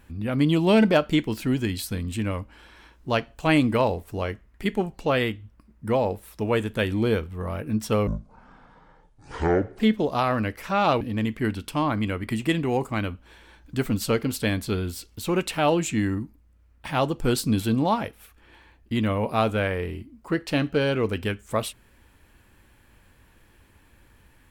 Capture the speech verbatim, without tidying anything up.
I mean, you learn about people through these things, you know, like playing golf. Like, people play golf the way that they live, right? And so how people are in a car in any periods of time, you know, because you get into all kind of different circumstances, sort of tells you how the person is in life. You know, are they quick-tempered or they get frustrated?